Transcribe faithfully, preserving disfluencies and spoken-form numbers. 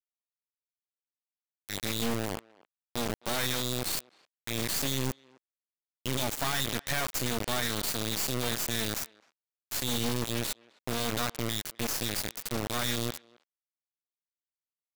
you, your BIOS, and you see, you're going to find the path to your BIOS, so you see where it says, see users, all documents, it says to BIOS.